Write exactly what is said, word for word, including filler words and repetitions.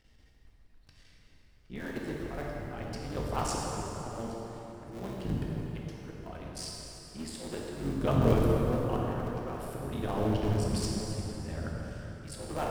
Here is a product of Nightingale Fossil called Everyone Can Build Intricate Lights. He sold it to Gumroad on average about forty dollars, doing some sales here and there. He sold about